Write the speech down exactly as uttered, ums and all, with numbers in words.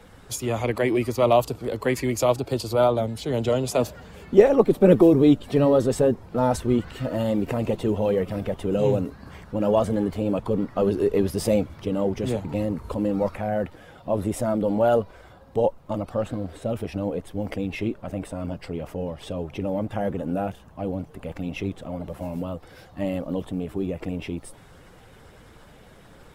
Yeah, I had a great week as well, off the, a great few weeks off the pitch as well. I'm sure you're enjoying yourself. Yeah, look, it's been a good week. Do you know, as I said last week, um, you can't get too high or you can't get too low. Mm. And when I wasn't in the team, I couldn't. I was. It was the same. Do you know, just yeah. again, come in, work hard. Obviously, Sam done well, but on a personal, selfish note, it's one clean sheet. I think Sam had three or four. So, do you know, I'm targeting that. I want to get clean sheets. I want to perform well, um, and ultimately, if we get clean sheets,